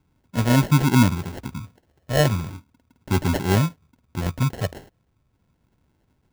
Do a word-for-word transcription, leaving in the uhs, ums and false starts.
Erreichen Sie immer die richtigen. Radio. Geht ins Ohr, bleibt im Kopf.